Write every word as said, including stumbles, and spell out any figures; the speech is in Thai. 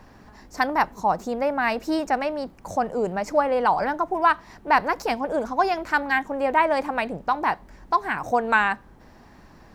ฉันแบบขอทีมได้ไหมพี่จะไม่มีคนอื่นมาช่วยเลยหรอแล้วก็พูดว่าแบบนักเขียนคนอื่นเขาก็ยังทำงานคนเดียวได้เลยทำไมถึงต้องแบบต้องหาคนมา